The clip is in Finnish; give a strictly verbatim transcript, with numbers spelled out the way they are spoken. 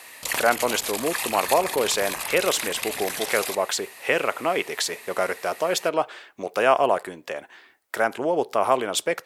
Grant onnistuu muuttumaan valkoiseen herrasmiespukuun pukeutuvaksi Herra Knightiksi, joka yrittää taistella, mutta jää alakynteen. Grant luovuttaa hallinnan Spectre